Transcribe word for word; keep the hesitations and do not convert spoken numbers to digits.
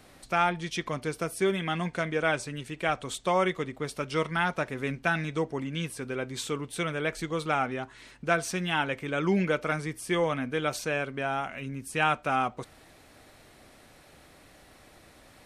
Nostalgici, contestazioni, ma non cambierà il significato storico di questa giornata che vent'anni dopo l'inizio della dissoluzione dell'ex Jugoslavia dà il segnale che la lunga transizione della Serbia iniziata